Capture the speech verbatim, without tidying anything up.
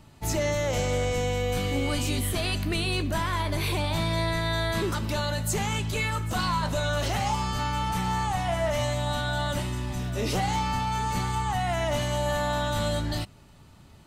Day. Would you take me by the hand? I'm gonna take you by the hand. Hand.